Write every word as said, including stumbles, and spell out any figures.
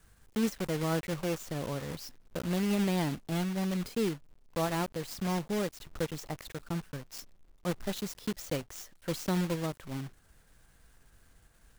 These were the larger wholesale orders, but many a man, and woman too, brought out their small hoards to purchase extra comforts, or precious keepsakes for some beloved one.